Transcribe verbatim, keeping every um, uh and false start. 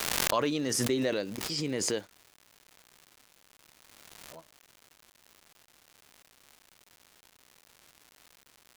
Arı iğnesi değil herhalde. Dikiş iğnesi.